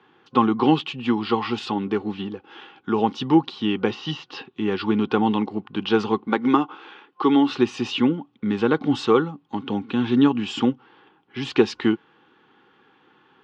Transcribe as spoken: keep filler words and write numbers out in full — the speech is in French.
Dans le grand studio George Sand d'Hérouville, Laurent Thibault, qui est bassiste et a joué notamment dans le groupe de jazz rock Magma, commence les sessions, mais à la console, en tant qu'ingénieur du son, jusqu'à ce que...